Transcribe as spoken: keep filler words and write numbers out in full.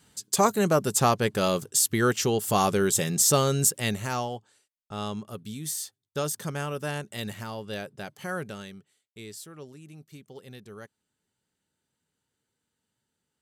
talking about the topic of spiritual fathers and sons and how um, abuse does come out of that, and how that, that paradigm is sort of leading people in a direction